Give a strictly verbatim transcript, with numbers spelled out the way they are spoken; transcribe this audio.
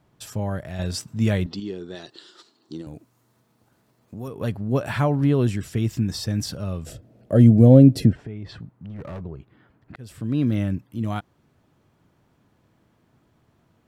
as far as the idea that, you know, what, like what, how real is your faith in the sense of, are you willing to face your ugly? Because for me, man, you know, I,